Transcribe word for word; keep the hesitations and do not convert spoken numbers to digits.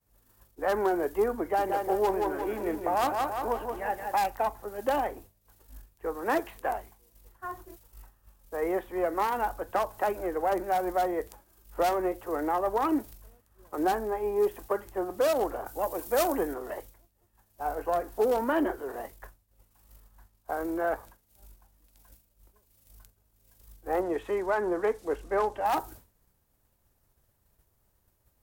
Then when the dew began to fall in the evening bath, of course we had to pack up for the day, till the next day. There used to be a man at the top taking it away from the elevator, throwing it to another one, and then they used to put it to the builder, what was building the wreck. That was like four men at the wreck. And uh, then you see when the wreck was built up,